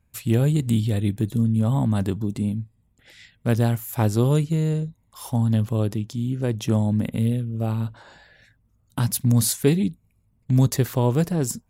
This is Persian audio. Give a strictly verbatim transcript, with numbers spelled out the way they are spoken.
جغرافیای دیگری به دنیا آمده بودیم و در فضای خانوادگی و جامعه و اتمسفری متفاوت از